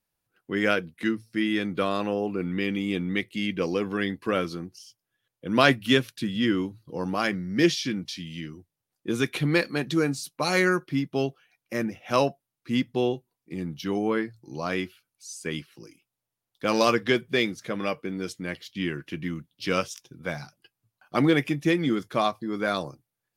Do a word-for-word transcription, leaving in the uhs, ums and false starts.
We got Goofy and Donald and Minnie and Mickey delivering presents. And my gift to you, or my mission to you, is a commitment to inspire people and help people enjoy life safely. Got a lot of good things coming up in this next year to do just that. I'm going to continue with Coffee with Alan.